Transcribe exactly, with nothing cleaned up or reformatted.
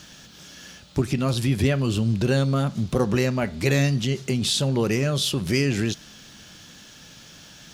porque nós vivemos um drama, um problema grande em São Lourenço. Vejo isso